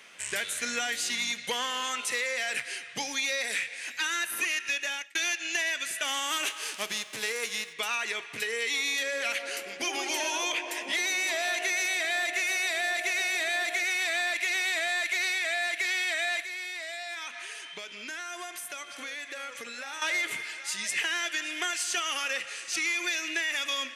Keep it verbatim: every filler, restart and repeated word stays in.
That's the life she wanted. Oh yeah, I said that I could never start. I'll be played by a player. Oh yeah, yeah, yeah, yeah, yeah, yeah, yeah, yeah, yeah. But now I'm stuck with her for life. She's having my shorty. She will never